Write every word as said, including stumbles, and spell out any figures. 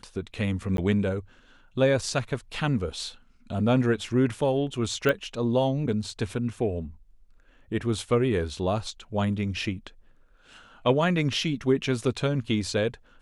that came from the window lay a sack of canvas, and under its rude folds was stretched a long and stiffened form. It was Furrier's last winding sheet. A winding sheet which, as the turnkey said,